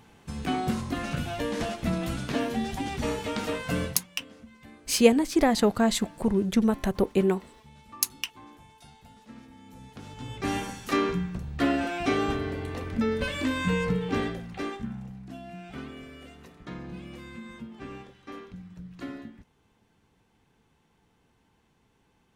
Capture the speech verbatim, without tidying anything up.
Ciana ciracoka cukuru Jumatatu ino.